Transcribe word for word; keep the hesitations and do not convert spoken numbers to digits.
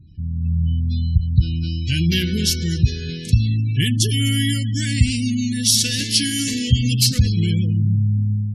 And they whispered into your brain, they set you on the treadmill.